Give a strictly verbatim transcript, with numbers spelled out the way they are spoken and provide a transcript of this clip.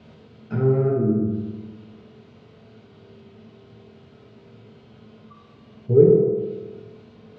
Ah oui, oui.